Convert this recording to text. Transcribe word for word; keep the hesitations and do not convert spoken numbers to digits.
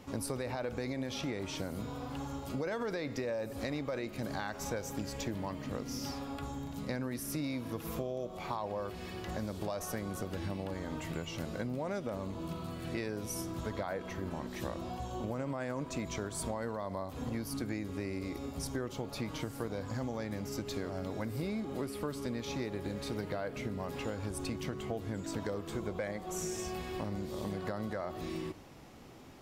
And so they had a big initiation. Whatever they did, anybody can access these two mantras and receive the full power and the blessings of the Himalayan tradition. And one of them is the Gayatri Mantra. One of my own teachers, Swami Rama, used to be the spiritual teacher for the Himalayan Institute. Uh, when he was first initiated into the Gayatri Mantra, his teacher told him to go to the banks on, on the Ganga